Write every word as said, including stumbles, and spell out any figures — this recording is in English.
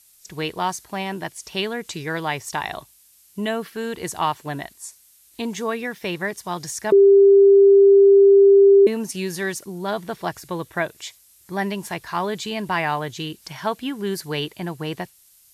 weight loss plan that's tailored to your lifestyle. No food is off limits. Enjoy your favorites while discovering. Noom's users love the flexible approach, blending psychology and biology to help you lose weight in a way that